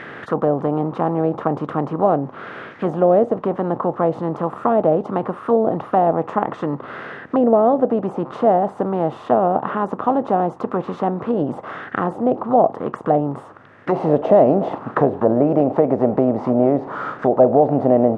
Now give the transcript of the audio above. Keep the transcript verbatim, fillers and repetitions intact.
building in January twenty twenty-one. His lawyers have given the corporation until Friday to make a full and fair retraction. Meanwhile, the B B C chair, Samir Shah, has apologised to British M Ps, as Nick Watt explains. This is a change because the leading figures in B B C News thought there wasn't an